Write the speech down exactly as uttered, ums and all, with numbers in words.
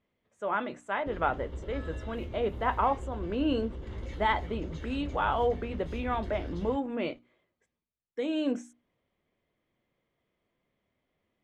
So I'm excited about that. Today's the twenty-eighth. That also means that the B Y O B, the Be Your Own Bank movement themes